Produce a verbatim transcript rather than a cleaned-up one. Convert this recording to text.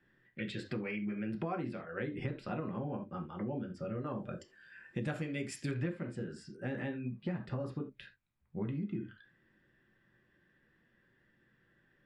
It's just the way women's bodies are, right? Hips, I don't know. I'm, I'm not a woman, so I don't know. But it definitely makes their differences. And, and yeah, tell us what what do you do?